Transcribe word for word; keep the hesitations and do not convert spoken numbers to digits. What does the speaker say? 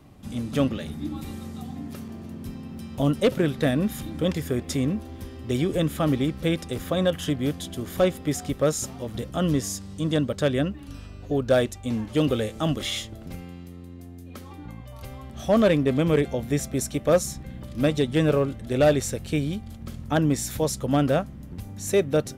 in Jonglei. On April tenth, twenty thirteen, the U N family paid a final tribute to five peacekeepers of the UNMISS Indian Battalion who died in Jonglei ambush. Honoring the memory of these peacekeepers, Major General Delali Sakei, UNMISS Force Commander, said that